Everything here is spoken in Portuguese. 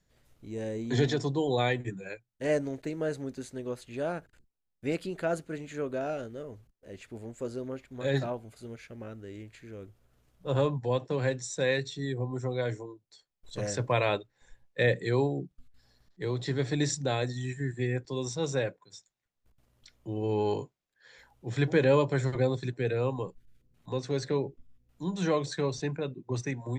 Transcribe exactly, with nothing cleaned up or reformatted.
E Já tinha aí, tudo online, né? é, não tem mais muito esse negócio de, ah, vem aqui em casa pra gente jogar. Não, é tipo, vamos fazer uma, uma É, call, vamos fazer uma chamada aí, a gente joga. aham, bota o headset e vamos jogar junto, só que É, separado. É, eu, eu tive a felicidade de viver todas essas épocas. O, o fliperama, para jogar no fliperama, uma das coisas que eu. Um dos jogos que eu sempre ad- gostei muito